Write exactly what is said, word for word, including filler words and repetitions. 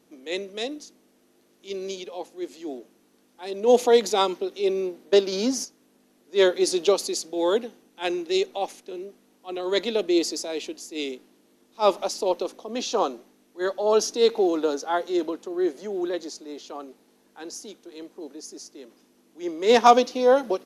amendment in need of review. I know, for example, in Belize, there is a justice board, and they often, on a regular basis, I should say, have a sort of commission where all stakeholders are able to review legislation and seek to improve the system. We may have it here, but